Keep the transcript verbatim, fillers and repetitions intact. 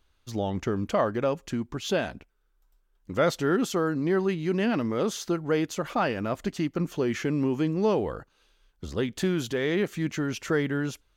long-term target of two percent. Investors are nearly unanimous that rates are high enough to keep inflation moving lower. As late Tuesday, futures traders